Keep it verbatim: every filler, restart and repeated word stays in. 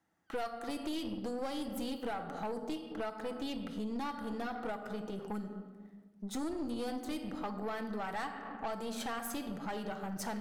प्रकृति दुवै जीव र भौतिक प्रकृति भिन्न भिन्न प्रकृति हुन् जुन नियन्त्रित भगवानद्वारा अधिशासित भइरहन्छन्।